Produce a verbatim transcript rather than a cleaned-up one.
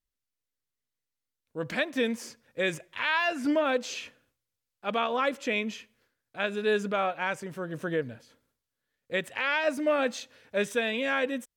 Repentance is as much about life change as it is about asking for forgiveness. It's as much as saying, yeah, I did